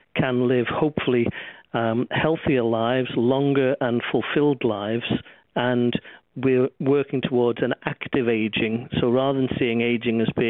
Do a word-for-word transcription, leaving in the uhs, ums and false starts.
can live, hopefully, um, healthier lives, longer and fulfilled lives, and we're working towards an active aging. So rather than seeing aging as being